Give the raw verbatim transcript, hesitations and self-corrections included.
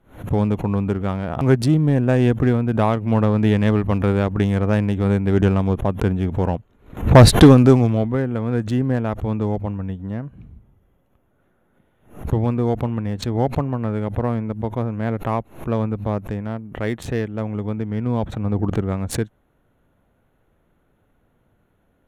இப்போ வந்து கொண்டு வந்திருக்காங்க. உங்கள் ஜிமெயிலில் எப்படி வந்து டார்க் மோடை வந்து எனேபிள் பண்ணுறது அப்படிங்கிறத இன்றைக்கி வந்து இந்த வீடியோவில் நம்ம பார்த்து தெரிஞ்சுக்க போகிறோம். ஃபஸ்ட்டு வந்து உங்கள் மொபைலில் வந்து ஜிமெயில் ஆப்பை வந்து ஓப்பன் பண்ணிக்கங்க. இப்போ வந்து ஓப்பன் பண்ணியாச்சு. ஓப்பன் பண்ணதுக்கப்புறம் இந்த பக்கம் மேலே டாப்பில் வந்து பார்த்தீங்கன்னா ரைட் சைடில் உங்களுக்கு வந்து மெனு ஆப்ஷன் வந்து கொடுத்துருக்காங்க. செட்